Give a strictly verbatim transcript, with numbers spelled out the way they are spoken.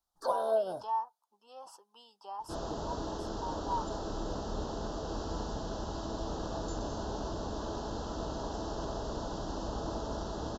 Maravilla, diez villas,